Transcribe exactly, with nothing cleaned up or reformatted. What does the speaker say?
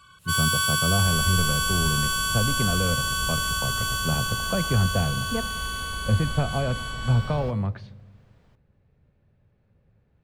mikä on tässä aika lähellä, hirveä tuuli, niin sä et ikinä löydä sitä parkkipaikkaa tästä läheltä, kun kaikki on täynnä. Jep. Ja sit sä ajat vähän kauemmaksi